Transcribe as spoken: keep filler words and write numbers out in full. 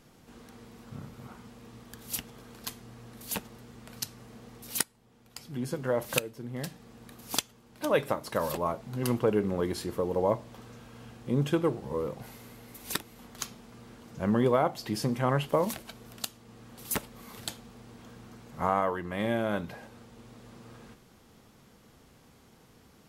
Some decent draft cards in here. I like Thought Scour a lot. I even played it in Legacy for a little while. Into the Roil. Memory Lapse, decent counterspell. Ah, Remand.